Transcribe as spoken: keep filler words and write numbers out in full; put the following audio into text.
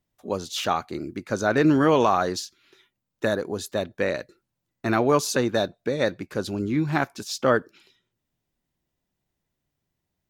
was shocking because I didn't realize that it was that bad. And I will say that bad because when you have to start